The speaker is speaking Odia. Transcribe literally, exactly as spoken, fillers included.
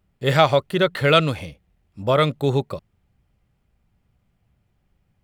ଏହା ହକିର ଖେଳ ନୁହେଁ, ବରଂ କୁହୁକ ।